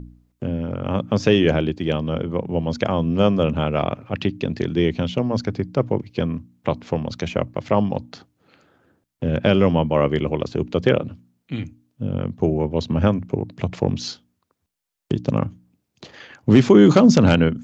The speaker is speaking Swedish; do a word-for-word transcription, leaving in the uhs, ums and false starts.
Han säger ju här lite grann vad man ska använda den här artikeln till. Det är kanske om man ska titta på vilken plattform man ska köpa framåt. Eller om man bara vill hålla sig uppdaterad mm. på vad som har hänt på plattformsbitarna. Och vi får ju chansen här nu